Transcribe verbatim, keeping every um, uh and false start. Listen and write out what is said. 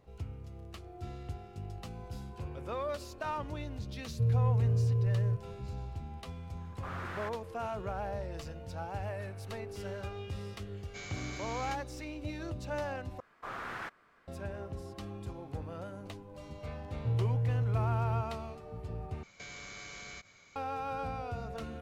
Those storm winds just coincidence. Both our rising tides made sense. Oh, I'd seen you turn from tense to a woman who can love.